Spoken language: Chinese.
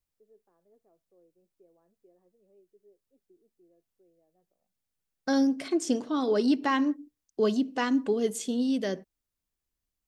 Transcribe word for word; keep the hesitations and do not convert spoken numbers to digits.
就是把那个小说已经写完结了，还是你会就是一集一集的追的那种？嗯，看情况，我一般我一般不会轻易的